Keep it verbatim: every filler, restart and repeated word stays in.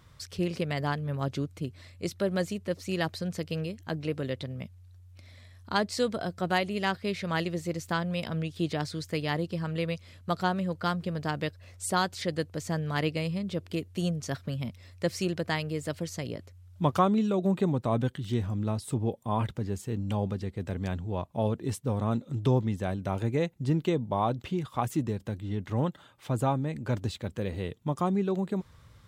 उस खेल के मैदान में मौजूद थी। इस पर मज़ीद तफसील आप सुन सकेंगे अगले बुलेटिन में। आज सुबह कबायली इलाके शुमाली वज़ीरिस्तान में अमरीकी जासूस तैयारे के हमले में मकामी हुक्काम के मुताबिक सात शिद्दत पसंद मारे गए हैं जबकि तीन जख्मी हैं। तफसील बताएंगे जफर सैयद। मकामी लोगों के मुताबिक ये हमला सुबह आठ बजे से नौ बजे के दरमियान हुआ और इस दौरान दो मिसाइल दागे गए, जिनके बाद भी खासी देर तक ये ड्रोन फजा में गर्दिश करते रहे। मकामी लोगों के